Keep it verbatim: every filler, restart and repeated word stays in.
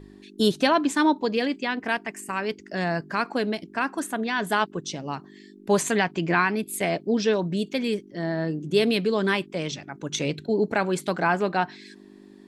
I htjela bi samo podijeliti jedan kratak savjet kako, je me, kako sam ja započela postavljati granice užoj obitelji gdje mi je bilo najteže na početku, upravo iz tog razloga